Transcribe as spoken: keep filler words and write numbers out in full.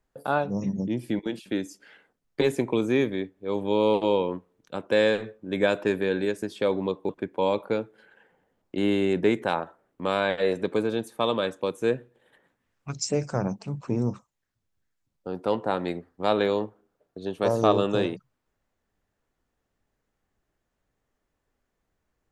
Ah, Uhum. enfim, muito difícil. Pensa, inclusive, eu vou até ligar a T V ali, assistir alguma co- pipoca e deitar. Mas depois a gente se fala mais, pode ser? Pode ser, cara, tranquilo. Então tá, amigo. Valeu. A gente vai se Valeu, falando cara. aí.